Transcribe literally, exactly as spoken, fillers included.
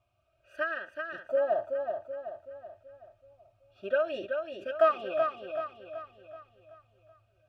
さあ行こう広い世界へ。